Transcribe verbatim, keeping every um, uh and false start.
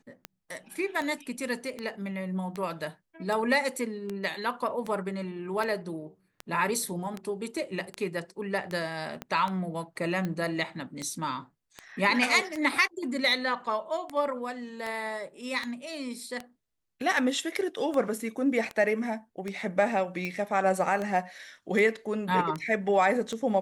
في بنات كتيرة تقلق من الموضوع ده، لو لقت العلاقة اوفر بين الولد والعريس ومامته بتقلق كده، تقول لا ده التعم والكلام ده اللي احنا بنسمعه. يعني لا أن نحدد العلاقة اوفر ولا يعني ايش؟ لا مش فكرة اوفر، بس يكون بيحترمها وبيحبها وبيخاف على زعلها، وهي تكون اه بتحبه وعايزة تشوفه